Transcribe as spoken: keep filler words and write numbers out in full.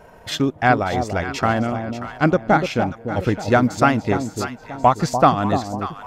allies like China and the passion of its young scientists, Pakistan is